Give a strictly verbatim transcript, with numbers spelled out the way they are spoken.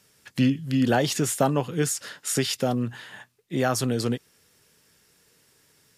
wie, wie leicht es dann noch ist, sich dann ja so eine, so eine